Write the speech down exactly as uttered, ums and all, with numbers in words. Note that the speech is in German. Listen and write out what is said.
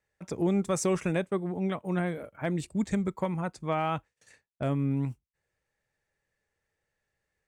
Und was Social Network unheimlich gut hinbekommen hat, war ähm,